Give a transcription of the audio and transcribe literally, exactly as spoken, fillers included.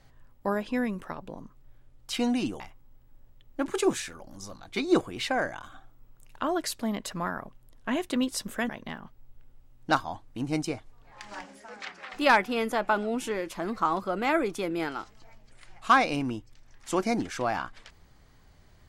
or a hearing problem. 听力有碍，那不就是聋子吗？这一回事儿啊。I'll explain it tomorrow. I have to meet some friends right now. 那好，明天见。第二天在办公室，陈豪和 Mary 见面了。Hi, Amy. 昨天你说呀